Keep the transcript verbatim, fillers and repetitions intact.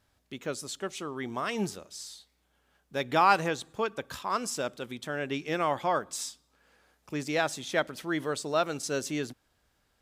because the Scripture reminds us that God has put the concept of eternity in our hearts. Ecclesiastes chapter three, verse eleven says, He has